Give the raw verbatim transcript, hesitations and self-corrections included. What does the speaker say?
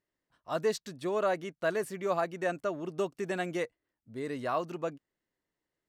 ಅದೆಷ್ಟ್ ಜೋರಾಗಿ ತಲೆ ಸಿಡ್ಯೋ ಹಾಗಿದೆ ಅಂತ ಉರ್ದೋಗ್ತಿದೆ ನಂಗೆ, ಬೇರೆ ಯಾವ್ದ್ರ್ ಬಗ್ಗೆ